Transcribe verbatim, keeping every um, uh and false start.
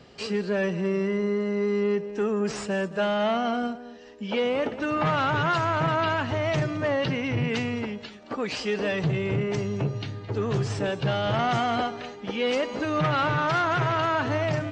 रहे तू सदा ये दुआ है मेरी, खुश रहे तू सदा ये दुआ है